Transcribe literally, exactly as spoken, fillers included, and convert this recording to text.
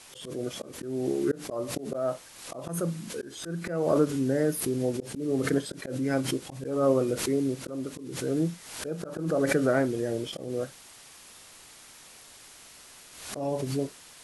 ومش عارف ايه، ويدفع لفوق بقى على حسب الشركة وعدد الناس والموظفين ومكان الشركة دي، هل في القاهرة ولا فين والكلام ده كله، فاهمني؟ فهي بتعتمد على كذا عامل يعني، مش عامل واحد. اه بالظبط.